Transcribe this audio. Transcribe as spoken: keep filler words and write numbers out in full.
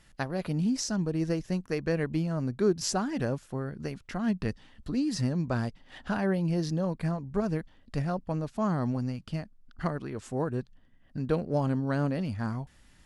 I reckon he's somebody they think they better be on the good side of, for they've tried to please him by hiring his no-account brother to help on the farm when they can't hardly afford it, and don't want him around anyhow.